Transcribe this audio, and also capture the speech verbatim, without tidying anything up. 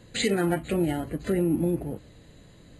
是那么重要的，对蒙古